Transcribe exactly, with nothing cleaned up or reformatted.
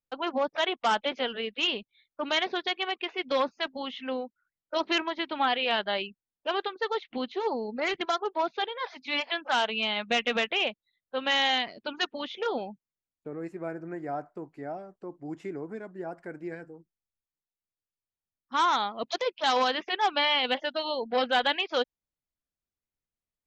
में बहुत सारी बातें चल रही थी, तो मैंने सोचा कि मैं किसी दोस्त से पूछ लूं। तो फिर मुझे तुम्हारी याद आई। क्या मैं तुमसे कुछ पूछूं? मेरे दिमाग में बहुत सारी ना सिचुएशंस आ रही हैं बैठे बैठे, तो मैं तुमसे पूछ लूं। चलो इसी बारे तुमने याद तो किया, तो पूछ ही लो फिर, अब याद कर दिया है तो। हाँ, पता है क्या हुआ? जैसे ना मैं वैसे तो बहुत ज्यादा नहीं सोच